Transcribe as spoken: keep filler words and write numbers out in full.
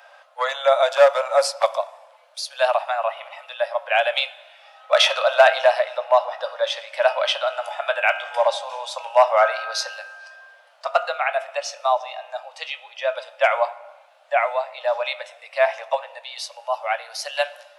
وإلا أجاب الأسبق. بسم الله الرحمن الرحيم، الحمد لله رب العالمين، وأشهد أن لا إله إلا الله وحده لا شريك له، وأشهد أن محمدا عبده ورسوله صلى الله عليه وسلم. تقدم معنا في الدرس الماضي أنه تجب إجابة الدعوة دعوة إلى وليمة النكاح لقول النبي صلى الله عليه وسلم: